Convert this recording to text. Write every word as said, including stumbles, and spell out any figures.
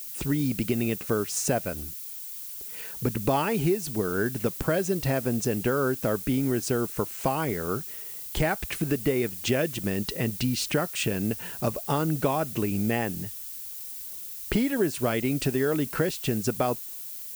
three beginning at verse seven. But by his word, the present heavens and earth are being reserved for fire, kept for the day of judgment and destruction of ungodly men. Peter is writing to the early Christians about